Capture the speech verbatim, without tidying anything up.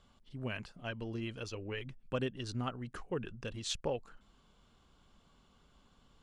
He went, I believe, as a Whig, but it is not recorded that he spoke.